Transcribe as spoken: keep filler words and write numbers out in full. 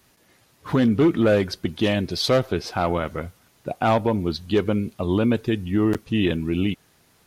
When bootlegs began to surface, however, the album was given a limited European release.